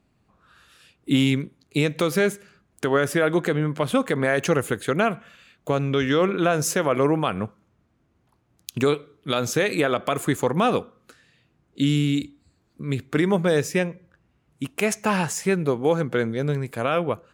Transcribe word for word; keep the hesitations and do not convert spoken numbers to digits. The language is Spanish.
Y, y entonces te voy a decir algo que a mí me pasó, que me ha hecho reflexionar. Cuando yo lancé Valor Humano, yo lancé y a la par fui formado. Y mis primos me decían, ¿y qué estás haciendo vos emprendiendo en Nicaragua?